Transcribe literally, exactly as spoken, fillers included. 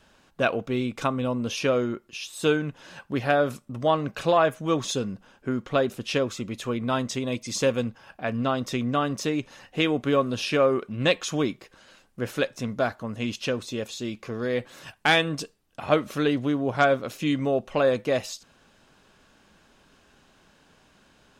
that will be coming on the show soon. We have one Clive Wilson, who played for Chelsea between nineteen eighty-seven and nineteen ninety. He will be on the show next week, reflecting back on his Chelsea F C career. And hopefully we will have a few more player guests